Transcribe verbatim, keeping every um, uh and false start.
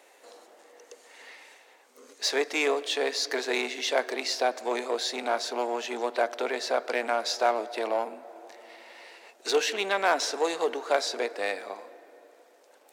Svätý Otče, skrze Ježiša Krista, Tvojho Syna, slovo života, ktoré sa pre nás stalo telom, zošli na nás svojho Ducha Svätého.